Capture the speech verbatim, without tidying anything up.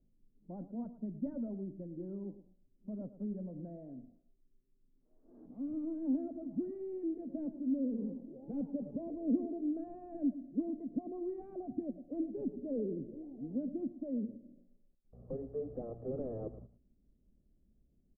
but what together we can do for the freedom of man. I have a dream this afternoon that the brotherhood of man will become a reality in this day with this faith. Forty feet down, two and a half.